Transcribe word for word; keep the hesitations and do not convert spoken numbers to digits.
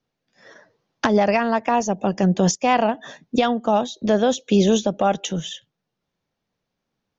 Allargant la casa pel cantó esquerre hi ha un cos de dos pisos de porxos.